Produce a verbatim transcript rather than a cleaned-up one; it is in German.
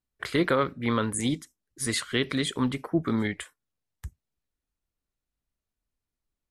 Kläger, wie man sieht, sich redlich um die Kuh bemüht.